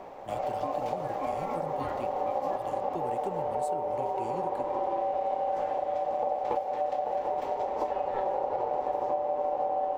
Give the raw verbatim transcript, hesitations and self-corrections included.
நேத்து ராத்திரி ஒரு பேய் படம் பார்த்தேன். அது இப்ப வரைக்கும் என் மனசுல ஓடிக்கிட்டே இருக்கு.